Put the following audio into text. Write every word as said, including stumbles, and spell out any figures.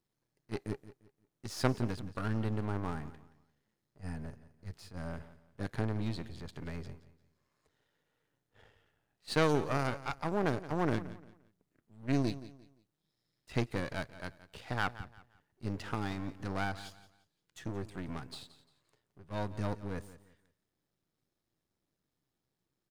it, it, it's something that's burned into my mind. And it's uh, that kind of music is just amazing. So uh, I want to I want to really take a, a, a cap in time the last two or three months. We've all dealt with